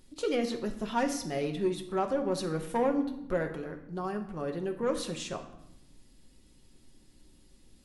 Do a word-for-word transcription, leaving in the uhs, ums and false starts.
She lays it with the housemaid whose brother was a reformed burglar now employed in a grocer's shop.